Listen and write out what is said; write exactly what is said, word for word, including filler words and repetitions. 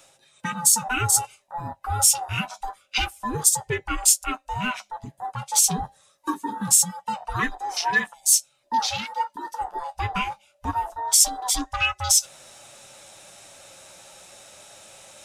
Velocidade ou conhecimento, reforço papel estratégico de competição e formação de atletas jovens. O gênero contribui também para a evolução dos atletas.